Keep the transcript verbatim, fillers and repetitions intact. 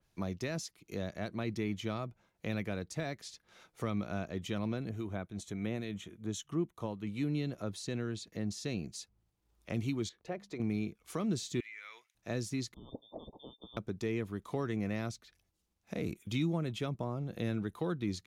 my desk uh, at my day job, and I got a text from uh, a gentleman who happens to manage this group called the Union of Sinners and Saints. And he was texting me from the studio as these up a day of recording and asked, hey, do you want to jump on and record these